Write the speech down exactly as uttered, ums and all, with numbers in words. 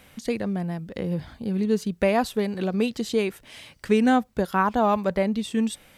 set om man er, øh, jeg vil lige vil sige, bæresvend eller mediechef. Kvinder beretter om, hvordan de synes,